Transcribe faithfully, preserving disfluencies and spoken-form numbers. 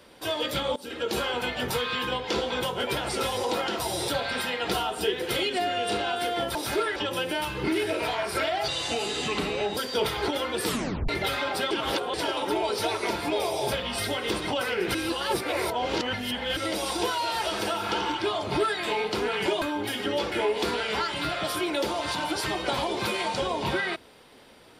No it goes in the ground and you break it up, roll it up and pass it all around. Doctors analyze it, analyze it, we're killing out, legalize it. With the corners, in the town, hotel roars on the floor. Pennies, twenties, players. Oh, maybe even go green, go New York, go green. I ain't never seen a roach, I just smoke the whole thing. Go green.